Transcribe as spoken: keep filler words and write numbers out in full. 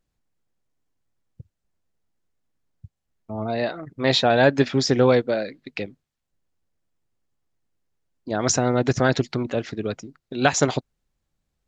آه، ماشي على قد الفلوس اللي هو يبقى بكام. يعني مثلا انا اديت معايا تلتمية الف دلوقتي، اللي احسن احط